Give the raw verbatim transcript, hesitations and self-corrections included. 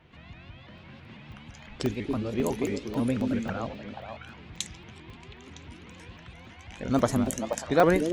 Porque cuando digo que no vengo preparado. Pero no pasa nada.